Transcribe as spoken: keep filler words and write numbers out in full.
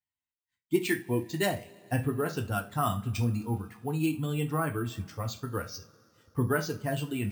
Get your quote today at Progressive dot com to join the over twenty-eight million drivers who trust Progressive. Progressive Casualty